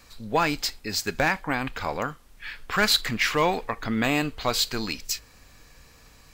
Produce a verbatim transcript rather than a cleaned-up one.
White is the background color. Press Control or Command plus Delete.